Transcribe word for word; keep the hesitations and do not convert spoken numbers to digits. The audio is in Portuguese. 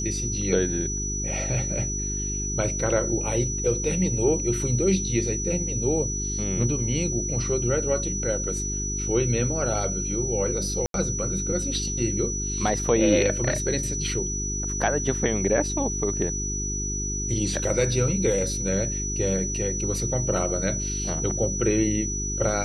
desse dia. Entendi. Mas, cara, o- aí eu terminou, eu fui em dois dias, aí terminou no Hum. domingo com o show do Red Hot Chili Peppers. Foi memorável, viu? Olha só as bandas que eu assisti, viu? Mas foi. É, foi uma é, experiência de show. Cada dia foi um ingresso ou foi o quê? Isso, cada dia é um ingresso, né? Que, é, que, é, que você comprava, né? Eu Aham. comprei para